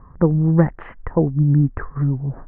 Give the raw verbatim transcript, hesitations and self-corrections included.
The wretch told me true.